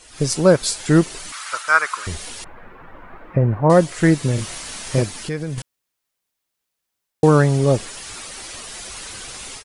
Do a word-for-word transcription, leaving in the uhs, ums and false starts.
His lips drooped pathetically, and hard treatment had given him a worrying look.